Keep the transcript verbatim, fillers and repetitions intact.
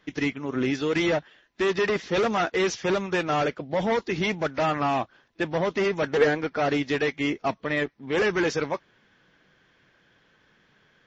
ਤਰੀਕ ਨੂੰ ਰਿਲੀਜ਼ ਹੋ ਰਹੀ ਆ ਤੇ ਜਿਹੜੀ ਫਿਲਮ ਆ ਇਸ ਫਿਲਮ ਦੇ ਨਾਲ ਇੱਕ ਬਹੁਤ ਹੀ ਵੱਡਾ ਨਾਂ ਤੇ ਬਹੁਤ ਹੀ ਵੱਡੇ ਵਿਅੰਗਕਾਰੀ ਜਿਹੜੇ ਕਿ ਆਪਣੇ ਵੇਲੇ ਵੇਲੇ ਸਿਰਫ